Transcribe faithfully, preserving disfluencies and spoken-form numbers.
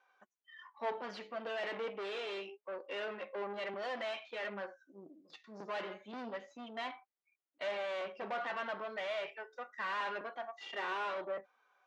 roupas de quando eu era bebê, ou, eu, ou minha irmã, né, que eram umas, tipo, uns bodezinhos, assim, né, é, que eu botava na boneca, eu trocava, eu botava fralda.